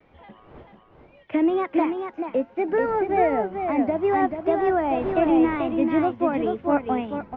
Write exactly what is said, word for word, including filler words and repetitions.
Coming up next, it's the Boo Boo on W F W A thirty-nine Digital forty, Fort Wayne.